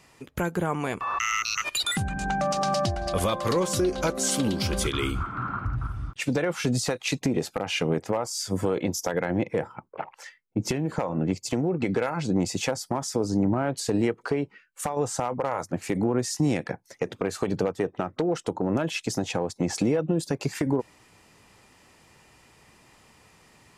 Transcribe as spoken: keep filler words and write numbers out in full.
программы. Вопросы от слушателей. Чеботарев шестьдесят четыре спрашивает вас в инстаграме «Эхо». Екатерина Михайловна, в Екатеринбурге граждане сейчас массово занимаются лепкой фаллосообразных фигур из снега. Это происходит в ответ на то, что коммунальщики сначала снесли одну из таких фигур,